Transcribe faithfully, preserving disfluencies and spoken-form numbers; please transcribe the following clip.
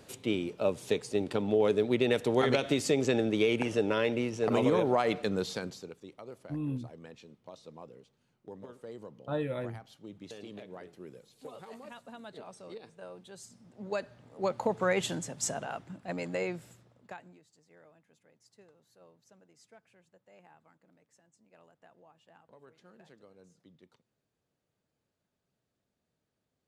of fixed income more than we didn't have to worry I mean, about these things and in the eighties and nineties. And I mean, you're right in the sense that if the other factors mm. I mentioned, plus some others, were more favorable, I, I, perhaps we'd be steaming right through this. So well, how much, how, how much yeah, also yeah. is, though, just what what corporations have set up? I mean, they've gotten used to zero interest rates, too. So some of these structures that they have aren't going to make sense, and you got to let that wash out. Well, returns are going to be declining.